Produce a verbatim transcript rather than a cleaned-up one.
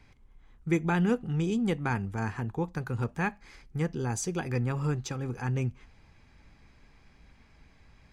Việc ba nước Mỹ, Nhật Bản và Hàn Quốc tăng cường hợp tác, nhất là xích lại gần nhau hơn trong lĩnh vực an ninh,